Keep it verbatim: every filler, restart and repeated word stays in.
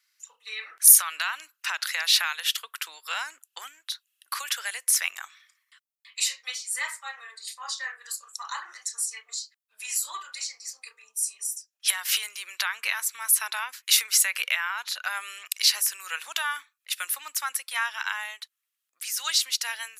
Problem, sondern patriarchale Strukturen und kulturelle Zwänge. Ich würde mich sehr freuen, wenn du dich vorstellen würdest, und vor allem interessiert mich, wieso du dich in diesem Gebiet siehst. Ja, vielen lieben Dank erstmal, Sadaf. Ich fühle mich sehr geehrt. Ich heiße Nur al-Huda, ich bin fünfundzwanzig Jahre alt. Wieso ich mich darin